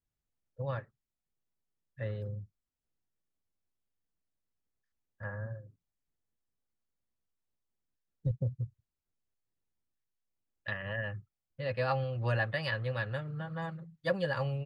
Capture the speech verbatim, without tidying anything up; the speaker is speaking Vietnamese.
Đúng rồi. Thì à, à, thế là kiểu ông vừa làm trái ngành nhưng mà nó nó nó nó giống như là ông